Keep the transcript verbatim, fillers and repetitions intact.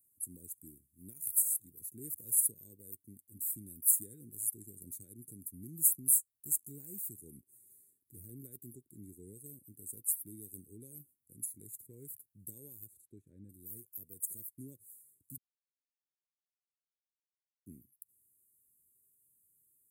zum Beispiel nachts lieber schläft, als zu arbeiten, und finanziell, und das ist durchaus entscheidend, kommt mindestens das Gleiche rum. Die Heimleitung guckt in die Röhre und ersetzt Pflegerin Ulla, wenn es schlecht läuft, dauerhaft durch eine Leiharbeitskraft. Nur die